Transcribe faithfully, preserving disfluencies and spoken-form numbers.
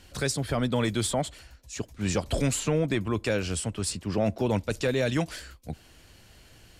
Les traits sont fermés dans les deux sens sur plusieurs tronçons. Des blocages sont aussi toujours en cours dans le Pas-de-Calais, à Lyon.